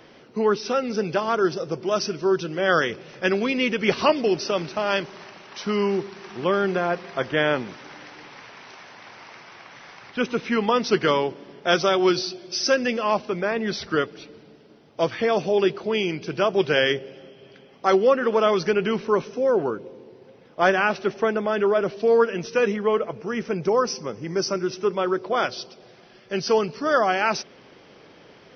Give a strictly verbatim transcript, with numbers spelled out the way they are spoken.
who are sons and daughters of the Blessed Virgin Mary. And we need to be humbled sometime to learn that again. Just a few months ago, as I was sending off the manuscript of Hail Holy Queen to Doubleday, I wondered what I was going to do for a foreword. I'd asked a friend of mine to write a foreword. Instead, he wrote a brief endorsement. He misunderstood my request. And so in prayer, I asked